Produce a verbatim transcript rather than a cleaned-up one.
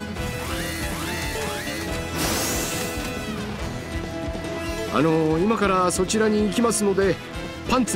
あの今からそちらに行きますのでパンツ